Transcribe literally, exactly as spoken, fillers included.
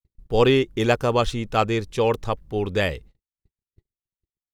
পরে এলাকাবাসী তাদের চড়থাপ্পড় দেয়